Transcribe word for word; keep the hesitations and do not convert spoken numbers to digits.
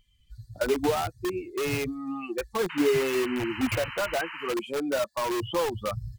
adeguati, e, e poi si è incartata anche sulla vicenda Paolo Sousa,